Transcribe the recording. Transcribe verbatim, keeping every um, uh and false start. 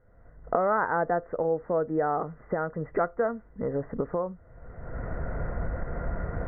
Alright, uh, that's all for the uh, sound constructor, as I said before.